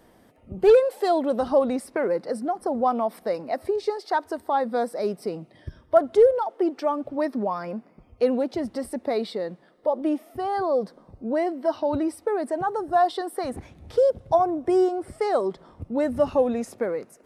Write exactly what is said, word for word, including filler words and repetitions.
Being filled with the Holy Spirit is not a one-off thing. Ephesians chapter five verse eighteen. But do not be drunk with wine, in which is dissipation, but be filled with the Holy Spirit. Another version says, keep on being filled with the Holy Spirit.